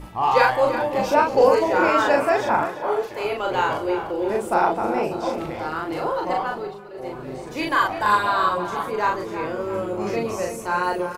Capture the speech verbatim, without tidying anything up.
De acordo com o que a gente desejar. O tema da, do encontro. Exatamente. Tá, né? Ou até para a noite, por exemplo, de Natal, de virada de ano, de aniversário.